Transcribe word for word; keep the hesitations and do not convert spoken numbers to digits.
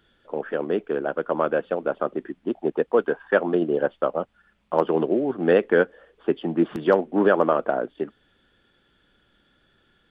confirmé que la recommandation de la santé publique n'était pas de fermer les restaurants en zone rouge, mais que c'est une décision gouvernementale. C'est